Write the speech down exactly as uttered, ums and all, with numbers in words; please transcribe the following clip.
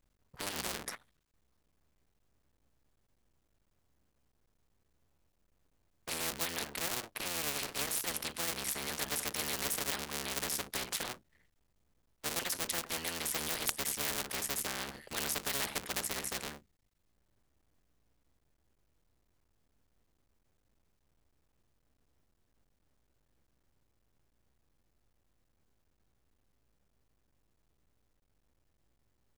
Eh, bueno, creo que es el tipo de diseño tal vez que tienen ese blanco y negro en su pecho. Luego lo escucho tiene un diseño especial, lo que es esa, bueno, su pelaje, por así decirlo.